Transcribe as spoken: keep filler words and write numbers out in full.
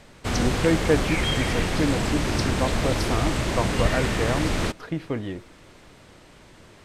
Les feuilles caduques de cette thématique sont parfois simples, parfois alternes ou trifoliées.